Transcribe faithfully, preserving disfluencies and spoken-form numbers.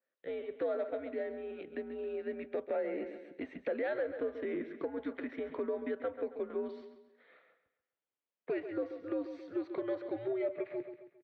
Eh, toda la familia de mi, de mi, de mi papá es, es italiana, entonces como yo crecí en Colombia tampoco los, pues los, los, los conozco muy a profundo.